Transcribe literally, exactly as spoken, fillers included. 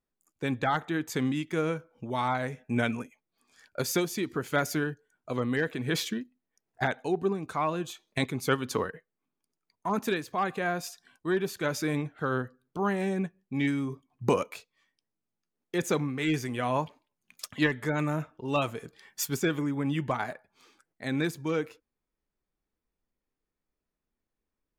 then Doctor Tamika Y. Nunley, Associate Professor of American History at Oberlin College and Conservatory. On today's podcast, we're discussing her brand new book. It's amazing, y'all. You're gonna love it, specifically when you buy it. And this book